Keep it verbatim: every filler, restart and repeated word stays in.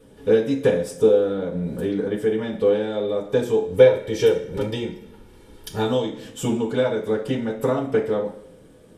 eh, di test. Il riferimento è all'atteso vertice di Hanoi sul nucleare tra Kim e Trump e